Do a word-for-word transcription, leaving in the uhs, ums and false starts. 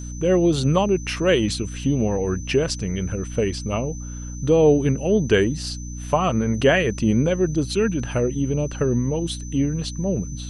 There was not a trace of humor or jesting in her face now, though in old days, fun and gaiety never deserted her even at her most earnest moments.